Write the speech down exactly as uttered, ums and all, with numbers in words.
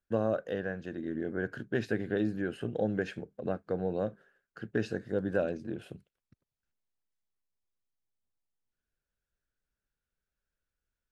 daha eğlenceli geliyor. Böyle kırk beş dakika izliyorsun, on beş dakika mola, kırk beş dakika bir daha izliyorsun.